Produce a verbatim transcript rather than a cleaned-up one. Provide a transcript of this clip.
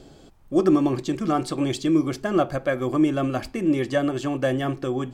Wood Mamang Chintu Lan Tsugni Chimugurstan La Papa Gomi Lam Lastin Nirjan Jon Danyam to